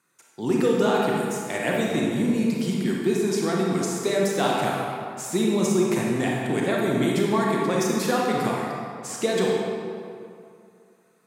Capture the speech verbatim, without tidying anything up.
Legal documents and everything you need to keep your business running with Stamps dot com. Seamlessly connect with every major marketplace and shopping cart. Schedule,